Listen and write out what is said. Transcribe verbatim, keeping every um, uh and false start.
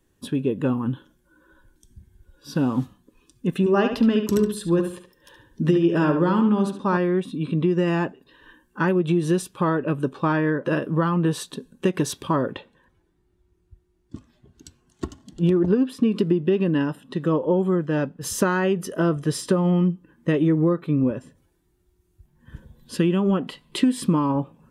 as we get going. So if you like to make loops with the uh, round nose pliers, you can do that. I would use this part of the plier, the roundest, thickest part. Your loops need to be big enough to go over the sides of the stone that you're working with. So you don't want too small